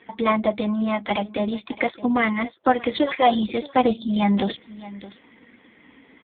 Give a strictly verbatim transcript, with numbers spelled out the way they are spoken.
La planta tenía características humanas porque sus raíces parecían dos.